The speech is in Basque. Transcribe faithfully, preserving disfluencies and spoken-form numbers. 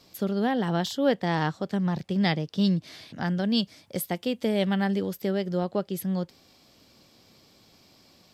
Zurdua Labasu eta J. Martinarekin. Andoni, ez dakit emanaldi guzti hauek doakoak izango